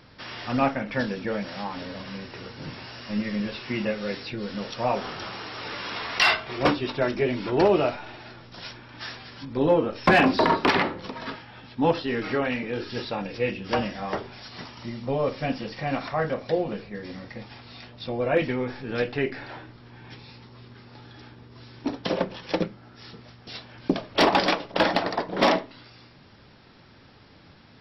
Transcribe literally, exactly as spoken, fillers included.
I'm not going to turn the joiner on, I don't need to. And you can just feed that right through it, no problem. But once you start getting below the below the fence, most of your joining is just on the edges anyhow. You below the fence, it's kind of hard to hold it here, you know, okay? So what I do is I take